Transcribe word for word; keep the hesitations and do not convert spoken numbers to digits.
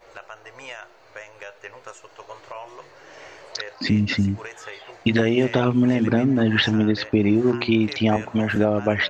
la pandemia venga tenuta sotto controlo. Sim, sim. E daí eu tava me lembrando, né, justamente desse período, que tinha algo que me ajudava bastante.